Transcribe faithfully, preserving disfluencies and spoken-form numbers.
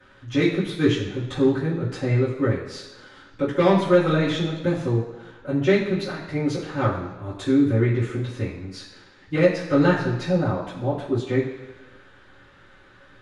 Jacob's vision had told him a tale of grace, but God's revelation at Bethel and Jacob's actings at Haran are two very different things. Yet the latter tell out what was Jacob